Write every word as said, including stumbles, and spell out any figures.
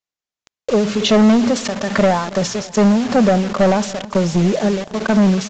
È ufficialmente stata creata e sostenuta da Nicolas Sarkozy all'epoca ministro